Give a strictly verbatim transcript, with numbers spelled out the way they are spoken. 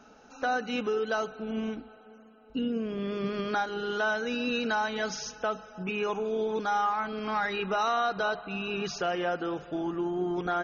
يستجب لكم إن الذين يستكبرون عن عبادتي سيدخلون